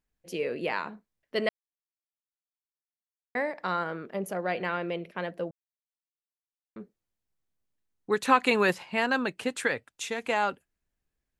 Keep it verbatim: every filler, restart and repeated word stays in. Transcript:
do. Yeah. The next, um, and so right now I'm in kind of the. We're talking with Hannah McKittrick. Check out